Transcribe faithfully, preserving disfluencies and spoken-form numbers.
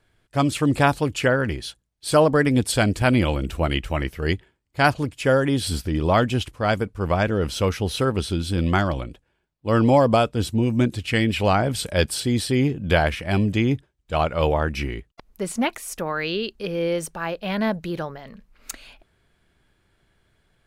comes from Catholic Charities. Celebrating its centennial in twenty twenty-three, Catholic Charities is the largest private provider of social services in Maryland. Learn more about this movement to change lives at c c dash m d dot org. This next story is by Anna Biedelman.